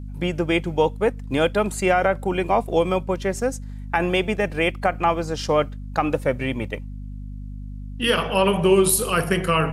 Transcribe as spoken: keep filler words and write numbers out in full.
be the way to work with. Near-term C R R cooling off, O M O purchases, and maybe that rate cut now is assured come the February meeting. Yeah, all of those I think are